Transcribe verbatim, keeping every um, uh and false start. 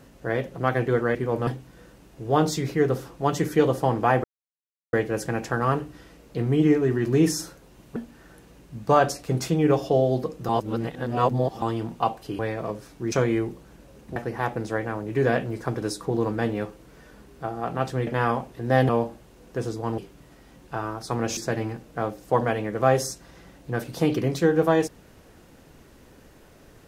right? I'm not going to do it right, people know. Once you hear the, once you feel the phone vibrate, that's going to turn on, immediately release, but continue to hold the normal volume up key. Way of show you what exactly happens right now when you do that, and you come to this cool little menu. Uh, not too many now, and then oh, this is one. Uh, so I'm going to show setting of formatting your device. You know, if you can't get into your device,